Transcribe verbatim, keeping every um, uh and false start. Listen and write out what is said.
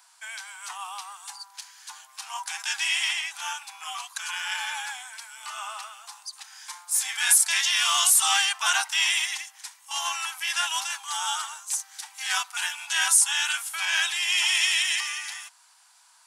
Lo que te digan no lo creas. Si ves que yo soy para ti, olvida lo demás y aprende a ser feliz.